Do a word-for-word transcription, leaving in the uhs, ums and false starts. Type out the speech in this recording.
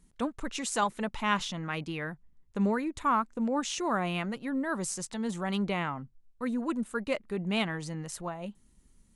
Don't put yourself in a passion, my dear. The more you talk, the more sure I am that your nervous system is running down, or you wouldn't forget good manners in this way.